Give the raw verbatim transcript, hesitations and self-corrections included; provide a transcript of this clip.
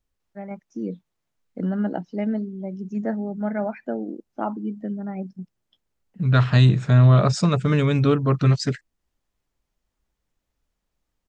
عليها كتير. انما الافلام الجديده هو مره واحده وصعب جدا ان انا اعيدها. ده حقيقي، فهو اصلا افلام اليومين دول برضو نفس